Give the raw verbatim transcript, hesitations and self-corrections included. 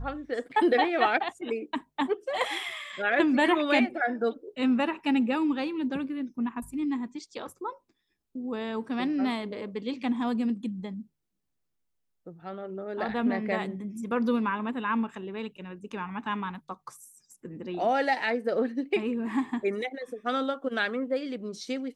صحابي في إسكندرية ما أعرفش ليه. ما أعرفش ليه امبارح كان مميز عندكم. امبارح كان الجو مغيم لدرجة ان كنا حاسين انها هتشتي اصلا، و- وكمان سبحان ب- بالليل كان هوا جامد جدا. سبحان الله. اه لا ده احنا من ده كان دي برضو من المعلومات العامة، خلي بالك انا بديكي معلومات عامة عن الطقس في اسكندرية. اه لا عايزة اقول لك ايوه ان احنا سبحان الله كنا عاملين زي اللي بنشوي